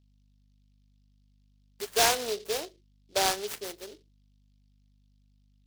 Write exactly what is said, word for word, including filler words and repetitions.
Güzel miydi? Beğenmiş miydin?